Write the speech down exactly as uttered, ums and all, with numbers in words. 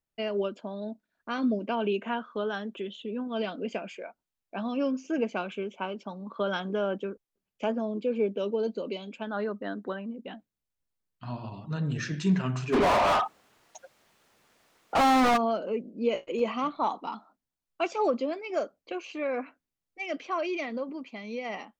对，我从阿姆到离开荷兰只是用了两个小时，然后用四个小时才从荷兰的就才从就是德国的左边穿到右边柏林那边。哦，那你是经常出去玩吗？呃，也也还好吧，而且我觉得那个就是那个票一点都不便宜诶，